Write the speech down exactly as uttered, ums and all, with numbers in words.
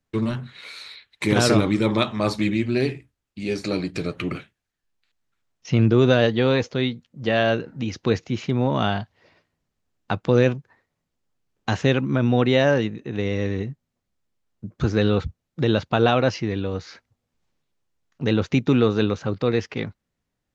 Una que hace la Claro, vida ma- más vivible y es la literatura. sin duda, yo estoy ya dispuestísimo a, a poder hacer memoria de, de, pues de los de las palabras y de los de los títulos de los autores que